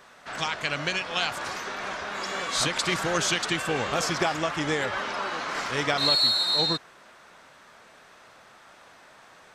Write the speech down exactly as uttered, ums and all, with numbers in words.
Clock and a minute left. sixty-four sixty-four. Huskies got lucky there. They got lucky. Over.